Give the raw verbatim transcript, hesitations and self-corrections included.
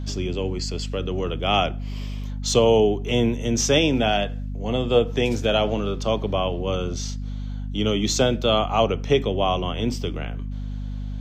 is always to spread the word of God. So in, in saying that, one of the things that I wanted to talk about was, you know, you sent uh, out a pic a while on Instagram.